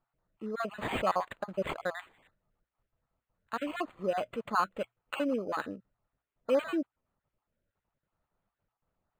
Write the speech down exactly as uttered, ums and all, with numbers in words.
You are the salt of this earth. I have yet to talk to anyone, any